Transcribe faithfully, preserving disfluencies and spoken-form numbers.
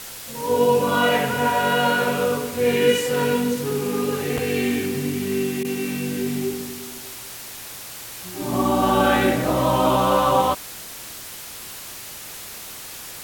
O my help, hasten to aid me. My God.